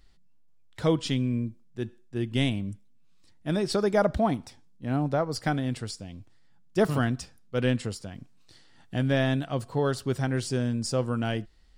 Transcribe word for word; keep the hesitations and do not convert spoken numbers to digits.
coaching the the game, and they so they got a point. You know, that was kind of interesting, different hmm. but interesting. And then, of course, with Henderson Silver Knight,